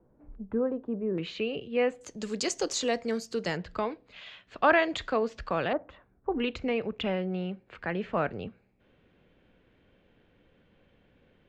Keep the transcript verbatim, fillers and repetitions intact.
Julie Kibiwishi jest dwudziestotrzyletnią studentką w Orange Coast College, publicznej uczelni w Kalifornii.